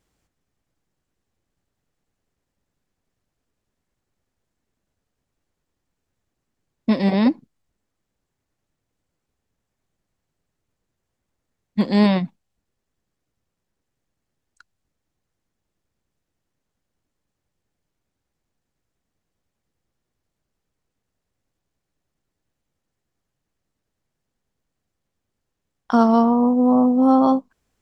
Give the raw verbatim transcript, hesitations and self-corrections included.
Mm-mm. Mm-mm. Oh,